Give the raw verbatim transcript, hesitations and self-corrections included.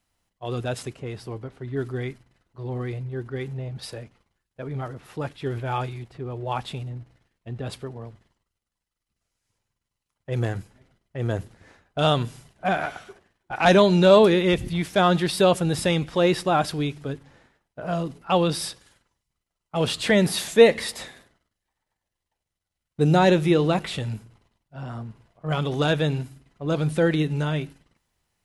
although that's the case, Lord, but for your great glory and your great name's sake, that we might reflect your value to a watching and, and desperate world. Amen. Amen. Um, I, I don't know if you found yourself in the same place last week, but uh, I was I was transfixed the night of the election, um, around eleven, eleven thirty at night.